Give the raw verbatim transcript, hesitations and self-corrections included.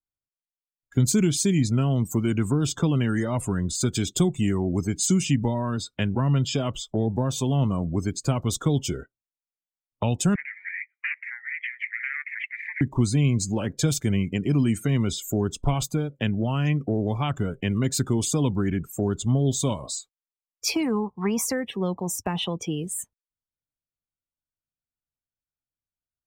Consider cities known for their diverse culinary offerings, such as Tokyo with its sushi bars and ramen shops, or Barcelona with its tapas culture. Alternatively, opt for regions renowned for specific cuisines like Tuscany in Italy, famous for its pasta and wine, or Oaxaca in Mexico, celebrated for its mole sauce. two. Research local specialties.